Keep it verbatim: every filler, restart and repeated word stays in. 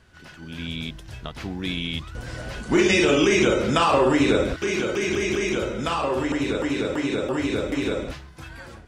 To lead, not to read. We need a leader, not a reader. Leader, leader, leader, not a reader. Reader, reader, reader, reader.